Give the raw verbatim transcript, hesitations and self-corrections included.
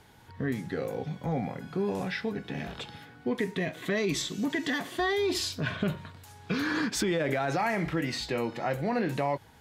There you go. Oh my gosh, look at that. Look at that face. Look at that face. So yeah, guys, I am pretty stoked. I've wanted a dog